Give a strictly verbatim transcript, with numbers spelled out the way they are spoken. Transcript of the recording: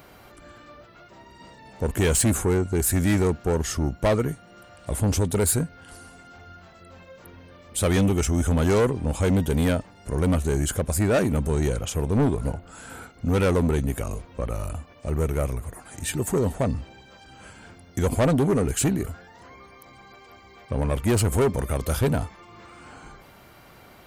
porque así fue decidido por su padre, Alfonso trece, sabiendo que su hijo mayor, don Jaime, tenía problemas de discapacidad y no podía, era sordomudo, no, no era el hombre indicado para albergar la corona. Y sí lo fue don Juan. Y don Juan anduvo en el exilio. La monarquía se fue por Cartagena.